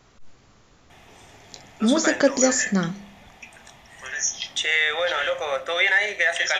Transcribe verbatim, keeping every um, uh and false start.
Música для сна. Che, bueno, loco, ¿todo bien ahí? ¿Qué hace calor?